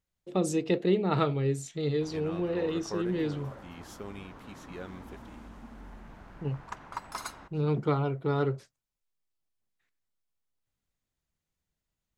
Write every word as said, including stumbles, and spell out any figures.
fazer que é treinar, mas em You know, resumo the é world isso aí recording and mesmo. the Sony P C M fifty. Hum. Não, claro, claro.